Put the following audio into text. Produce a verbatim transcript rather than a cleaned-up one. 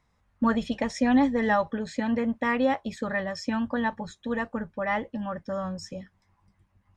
Modificaciones de la oclusión dentaria y su relación con la postura corporal en ortodoncia.